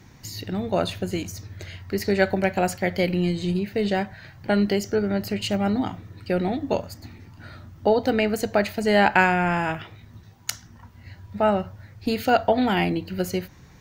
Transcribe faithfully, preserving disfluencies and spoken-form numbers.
Eu não gosto de fazer isso. Por isso que eu já compro aquelas cartelinhas de rifa já, pra não ter esse problema de sortear manual, porque eu não gosto. Ou também você pode fazer a, a fala, rifa online, que você